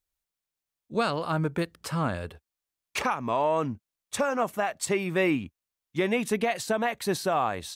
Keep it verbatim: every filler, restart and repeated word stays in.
Well, I'm a bit tired. Come on, turn off that T V. You need to get some exercise.